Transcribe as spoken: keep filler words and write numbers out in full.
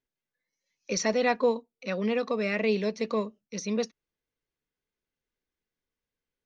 Esaterako, eguneroko beharrei lotzeko ezinbestekoa da egunero egingo den lan bat.